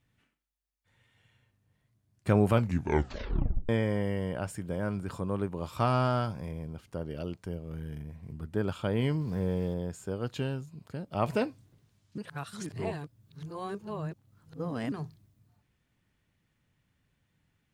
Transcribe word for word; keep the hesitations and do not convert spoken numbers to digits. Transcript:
כמובן גבעת. אסי דיין, זיכרונו לברכה, נפתלי אלתר, ייבדל לחיים, סרט ש... כן, אהבתם? כך, לא, לא, לא, לא, לא.